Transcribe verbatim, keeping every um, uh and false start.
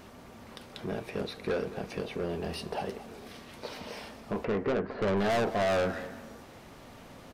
And that feels good. That feels really nice and tight. Okay, good. So now our